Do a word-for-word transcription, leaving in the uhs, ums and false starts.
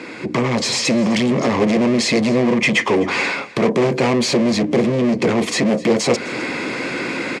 Palác s cimbuřím a hodinami s jedinou ručičkou. Proplétám se mezi prvními trhovci na Piazza